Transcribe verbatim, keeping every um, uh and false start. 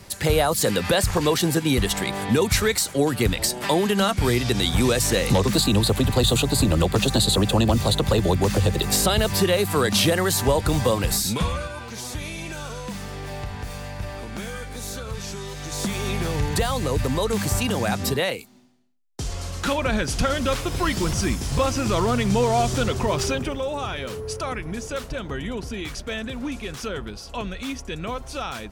Payouts and the best promotions in the industry. No tricks or gimmicks. Owned and operated in the U S A. Moto Casino is a free-to-play social casino. No purchase necessary. twenty-one plus to play. Void where prohibited. Sign up today for a generous welcome bonus. Moto Casino. America's social casino. Download the Moto Casino app today. Coda has turned up the frequency. Buses are running more often across Central Ohio. Starting this September, you'll see expanded weekend service on the east and north sides.